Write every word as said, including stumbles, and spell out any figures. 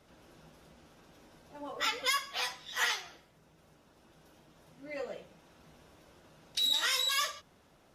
And what was it? Really?